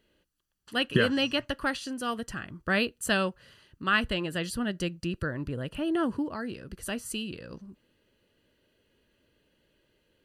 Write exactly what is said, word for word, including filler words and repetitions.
Like, yeah. and they get the questions all the time, right? So my thing is I just want to dig deeper and be like, hey, no, who are you? Because I see you.